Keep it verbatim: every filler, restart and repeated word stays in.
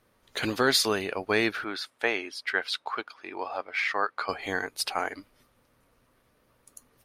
Conversely, a wave whose phase drifts quickly will have a short coherence time.